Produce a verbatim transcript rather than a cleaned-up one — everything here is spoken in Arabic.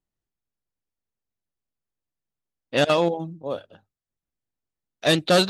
أو أنت